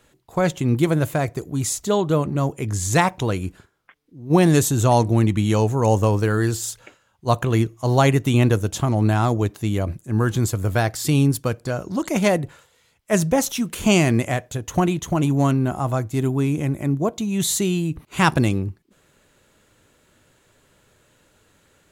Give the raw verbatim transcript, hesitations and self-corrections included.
question, given the fact that we still don't know exactly when this is all going to be over, although there is luckily a light at the end of the tunnel now with the uh, emergence of the vaccines. But uh, look ahead as best you can at uh, twenty twenty-one, Avak Diruwi, and, and what do you see happening?